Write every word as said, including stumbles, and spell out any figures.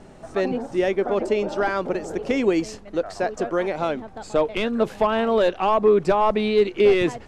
In Diego Bortin's round, but it's the Kiwis look set to bring it home. So in the final at Abu Dhabi it is.